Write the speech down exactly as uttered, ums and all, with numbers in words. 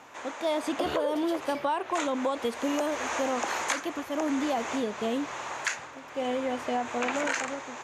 Ok, así que podemos escapar con los botes, pero, pero hay que pasar un día aquí, ¿ok? Ok, o sea, podemos hacerlo.